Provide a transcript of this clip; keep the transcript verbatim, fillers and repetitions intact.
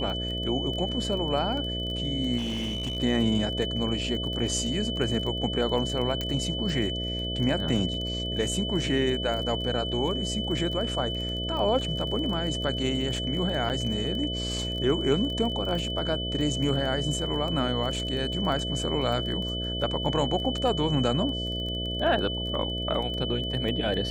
Eu, eu compro um celular que, que tem a tecnologia que eu preciso. Por exemplo, eu comprei agora um celular que tem cinco G, que me atende. Ele é cinco G da, da operadora e cinco G do Wi-Fi. Tá ótimo, tá bom demais. Paguei acho que mil reais nele. Eu, eu não tenho coragem de pagar três mil reais em celular, não. Eu acho que é demais para um celular, viu? Dá para comprar um bom computador, não dá não? É, dá pra comprar um computador intermediário, assim.